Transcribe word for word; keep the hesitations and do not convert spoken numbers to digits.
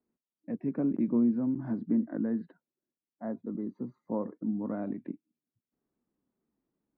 Ethical egoism has been alleged as the basis for immorality.